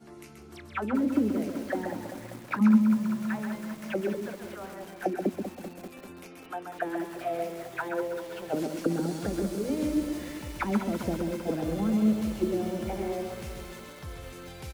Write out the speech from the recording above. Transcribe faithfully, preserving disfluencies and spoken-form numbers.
I want to say that um, I, I used to join my back and I kind of announced that it is. I thought that was what I wanted, you know, and